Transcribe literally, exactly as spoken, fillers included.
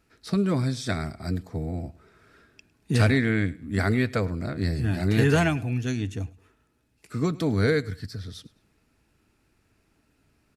선정하시지 않고 예. 자리를 양위했다고 그러나요? 예, 예. 양위했다. 대단한 공적이죠. 그것도 왜 그렇게 되셨습니까?